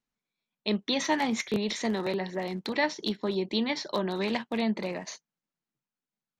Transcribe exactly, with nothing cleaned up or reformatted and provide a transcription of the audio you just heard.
Empiezan a escribirse novelas de aventuras y folletines o novelas por entregas.